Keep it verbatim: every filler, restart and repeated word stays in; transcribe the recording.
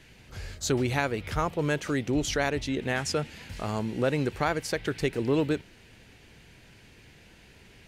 So we have a complementary dual strategy at NASA, um, letting the private sector take a little bit